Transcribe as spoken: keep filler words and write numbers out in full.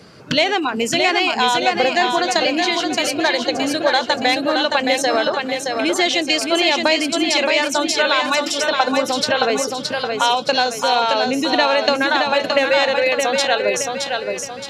లేదమ్మా నిజంగానే బ్రదర్ కూడా చాలా ఇనిషియేషన్ తీసుకున్నాడు. ఇంతకు ముందు కూడా తన బెంగళూరులో పనిచేసేవాడు. ఇనిషియేషన్ తీసుకుని అబ్బాయి నుంచి ఇరవై ఆరు సంవత్సరాలు, అమ్మాయి చూస్తే పదమూడు సంవత్సరాల వయసు. అవతల నిందితుడు ఎవరైతే ఉన్నాడో అబ్బాయి ఇరవై ఆరు ఇరవై ఏడు సంవత్సరాల వయసు.